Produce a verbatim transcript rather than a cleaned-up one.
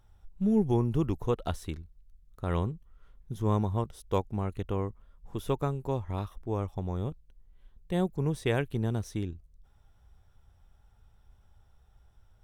মোৰ বন্ধু দুখত আছিল কাৰণ যোৱা মাহত ষ্টক মাৰ্কেটৰ সূচকাংক হ্ৰাস পোৱাৰ সময়ত তেওঁ কোনো শ্বেয়াৰ কিনা নাছিল।